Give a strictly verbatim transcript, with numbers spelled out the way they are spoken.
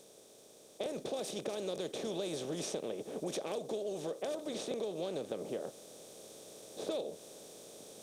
And plus, he got another two lays recently, which I'll go over every single one of them here. So,